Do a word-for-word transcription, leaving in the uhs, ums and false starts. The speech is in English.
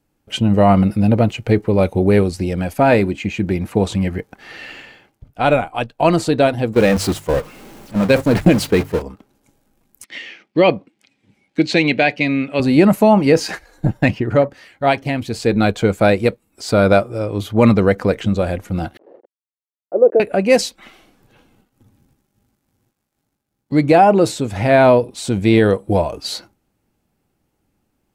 environment, and then a bunch of people were like, well, where was the M F A, which you should be enforcing every... I don't know. I honestly don't have good answers for it, and I definitely don't speak for them. Rob, good seeing you back in Aussie uniform. Yes, thank you, Rob. All right, Cam's just said no two F A. Yep, so that, that was one of the recollections I had from that. Look, I, I guess regardless of how severe it was,